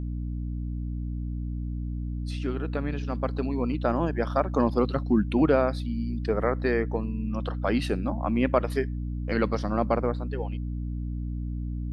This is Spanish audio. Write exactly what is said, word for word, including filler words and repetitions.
Sí, yo creo que también es una parte muy bonita, ¿no? De viajar, conocer otras culturas y integrarte con otros países, ¿no? A mí me parece, en lo personal, una parte bastante bonita.